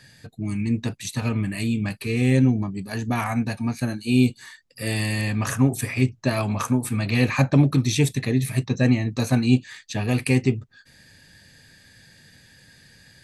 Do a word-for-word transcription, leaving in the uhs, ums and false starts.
وان انت بتشتغل من اي مكان، وما بيبقاش بقى عندك مثلا ايه، آه، مخنوق في حتة او مخنوق في مجال. حتى ممكن تشيفت كارير في حتة تانية، يعني انت مثلا ايه شغال كاتب